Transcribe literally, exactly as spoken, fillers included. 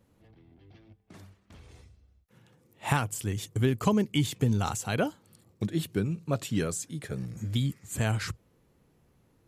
Herzlich willkommen, ich bin Lars Heider. Und ich bin Matthias Iken. Wie versprochen